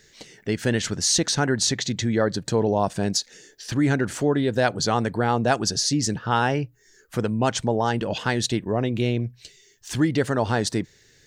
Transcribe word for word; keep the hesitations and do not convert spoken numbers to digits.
They finished with six hundred sixty-two yards of total offense. three hundred forty of that was on the ground. That was a season high for the much maligned Ohio State running game. Three different Ohio State